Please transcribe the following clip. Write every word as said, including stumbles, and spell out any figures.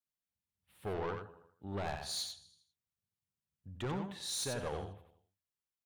for less. Don't settle